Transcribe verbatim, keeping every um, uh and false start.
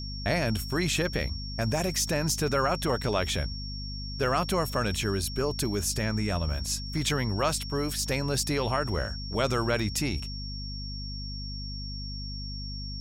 And free shipping, and that extends to their outdoor collection. Their outdoor furniture is built to withstand the elements, featuring rust-proof stainless steel hardware, weather-ready teak,